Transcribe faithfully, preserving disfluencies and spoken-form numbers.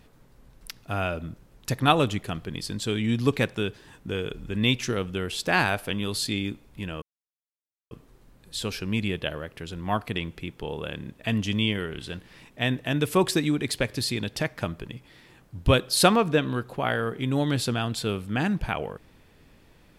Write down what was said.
um, technology companies. And so you look at the, the, the nature of their staff, and you'll see, you know, social media directors and marketing people and engineers and, and, and the folks that you would expect to see in a tech company. But some of them require enormous amounts of manpower.